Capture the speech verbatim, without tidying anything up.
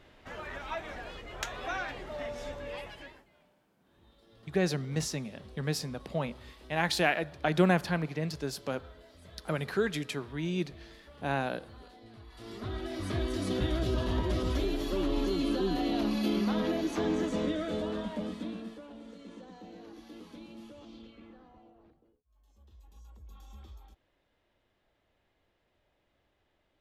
You guys are missing it. You're missing the point. And actually, I, I don't have time to get into this, but I would encourage you to read uh,